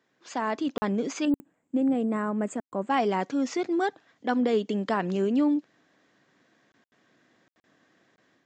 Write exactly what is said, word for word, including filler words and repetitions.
Xá thì toàn nữ sinh, nên ngày nào mà chẳng có vài lá thư sướt mướt, đong đầy tình cảm nhớ nhung.